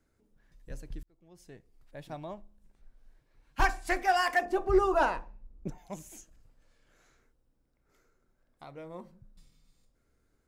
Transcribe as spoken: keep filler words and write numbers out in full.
E essa aqui fica com você. Fecha a mão. Nossa. Abre a mão.